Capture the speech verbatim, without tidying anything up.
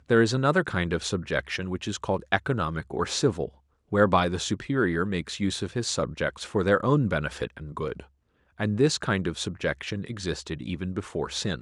There is another kind of subjection which is called economic or civil, whereby the superior makes use of his subjects for their own benefit and good, and this kind of subjection existed even before sin.